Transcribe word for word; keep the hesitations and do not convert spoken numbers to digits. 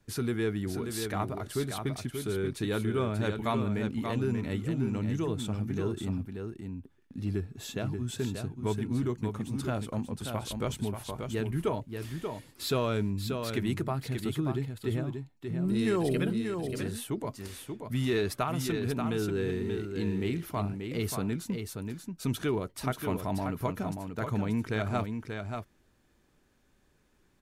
Så leverer vi jo leverer skarpe, vi jo aktuelle skarpe spiltips aktuelle til jer lyttere her i programmet, men i anledning af julen og nytåret, så har vi lavet en, vi en lille særudsendelse, hvor vi udelukkende koncentrerer os om at besvare spørgsmål fra jer lyttere. Så, øhm, så skal vi ikke bare kaste os ud i det, det her? Det, det her? Jo, skal vi det? Jo. Det er super. Det er super. Vi starter vi simpelthen starter med, med en mail fra Acer Nielsen, som skriver, tak for en fremragende podcast. Der kommer ingen klager her.